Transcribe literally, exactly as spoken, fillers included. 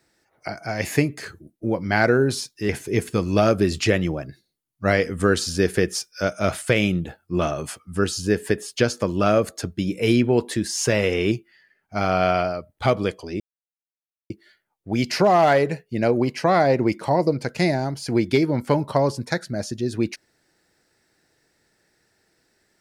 I think what matters if if the love is genuine, right? Versus if it's a, a feigned love, versus if it's just a love to be able to say uh, publicly, we tried, you know, we tried, we called them to camps, we gave them phone calls and text messages, we